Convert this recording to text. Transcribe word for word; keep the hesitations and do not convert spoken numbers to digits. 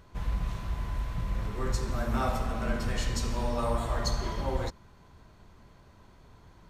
The words of my mouth and the meditations of all our hearts be always